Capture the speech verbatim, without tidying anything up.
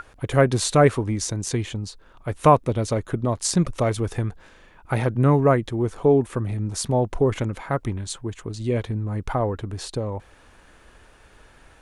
I tried to stifle these sensations. I thought that as I could not sympathize with him, I had no right to withhold from him the small portion of happiness which was yet in my power to bestow.